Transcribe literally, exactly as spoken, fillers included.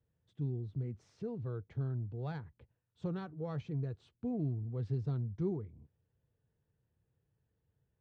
Stools made Silver turn black, so not washing that spoon was his undoing.